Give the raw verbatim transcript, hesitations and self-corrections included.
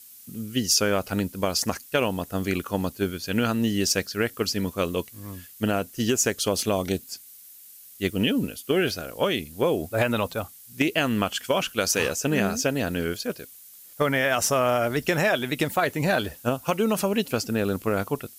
visar ju att han inte bara snackar om att han vill komma till U F C. Nu är han nio sex record, Simon Sköld, och mm. men när tio sex har slagit Diego Nunes, då är det så här, oj, wow. Det händer något, ja. Det är en match kvar skulle jag säga, sen är, mm. jag, sen är han i U F C typ. Hörrni, alltså vilken helg, vilken fighting-helg. Ja. Har du någon favorit förresten, Elin, på det här kortet?